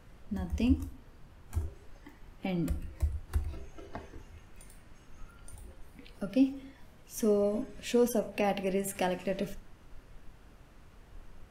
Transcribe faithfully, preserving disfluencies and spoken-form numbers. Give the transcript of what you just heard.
nothing, end. Okay, so show subcategories calculative